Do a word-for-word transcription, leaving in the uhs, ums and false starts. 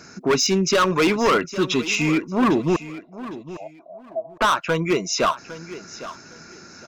国新疆维吾尔自治区乌鲁木大专院校。